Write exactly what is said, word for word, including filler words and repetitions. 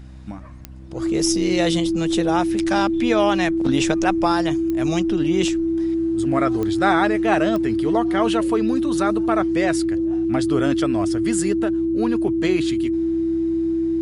Porque se a gente não tirar, fica pior, né? O lixo atrapalha, é muito lixo. Os moradores da área garantem que o local já foi muito usado para pesca, mas durante a nossa visita, o único peixe que